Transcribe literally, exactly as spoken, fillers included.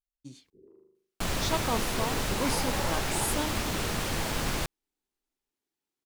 Chaque enfant recevra cinq